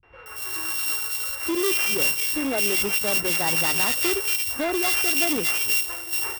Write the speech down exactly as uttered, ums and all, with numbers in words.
Filicie, tânăr negustor de zarzavaturi, Horia Sărbănescu.